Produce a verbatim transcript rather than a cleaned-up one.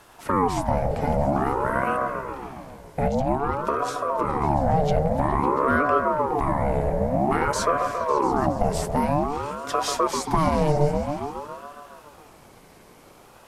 First thinking reverend, and you're this very rigid very massive purpose thing to sustain.